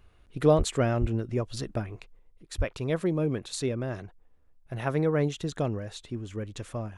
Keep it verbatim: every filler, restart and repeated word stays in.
He glanced round and at the opposite bank, expecting every moment to see a man, and having arranged his gun rest, he was ready to fire.